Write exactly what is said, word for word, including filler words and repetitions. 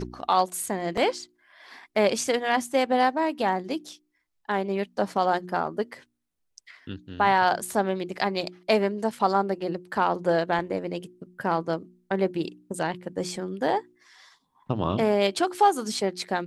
yoktuk altı senedir. Ee, işte üniversiteye beraber geldik. Aynı yurtta falan kaldık. Hı hı. Bayağı samimiydik. Hani evimde falan da gelip kaldı. Ben de evine gidip kaldım. Öyle bir kız arkadaşımdı. Tamam. Ee, çok fazla dışarı çıkan